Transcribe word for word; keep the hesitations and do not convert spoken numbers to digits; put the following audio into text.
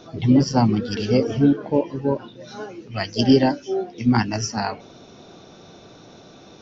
ntimuzamugirire nk'uko bo bagirira imana zabo.